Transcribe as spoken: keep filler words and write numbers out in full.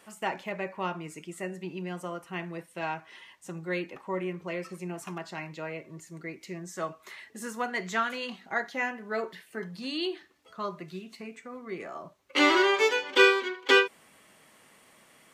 that Quebecois music. He sends me emails all the time with uh, some great accordion players because he knows how much I enjoy it and some great tunes. So this is one that Johnny Arcand wrote for Guy called the Guy Tétreault Reel.